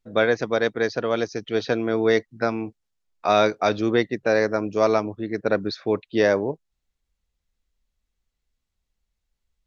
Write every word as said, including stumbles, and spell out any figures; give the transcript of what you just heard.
बड़े से बड़े प्रेशर वाले सिचुएशन में वो एकदम अ, अजूबे की तरह, एकदम ज्वालामुखी की तरह विस्फोट किया है वो।